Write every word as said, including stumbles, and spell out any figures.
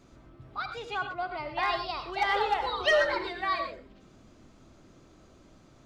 What is your problem? We are here. We are here. You are the right.